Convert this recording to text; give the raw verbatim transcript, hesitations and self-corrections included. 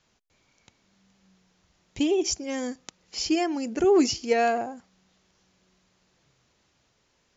песня все мы друзья